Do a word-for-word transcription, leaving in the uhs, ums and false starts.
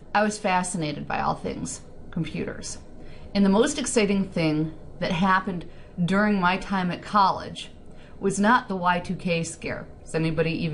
I was fascinated by all things computers. And the most exciting thing that happened during my time at college was not the Y two K scare. Does anybody even